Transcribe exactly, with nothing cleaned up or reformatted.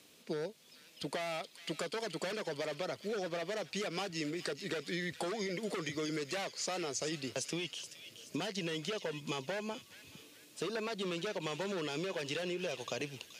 po tuka tukatoka tukaenda kwa barabara. Huko kwa barabara pia maji huko ndiko imejaa sana zaidi. Last week maji inaingia kwa maboma. Sasa ile maji imeingia kwa maboma unahamia kwa jirani yule yako karibu.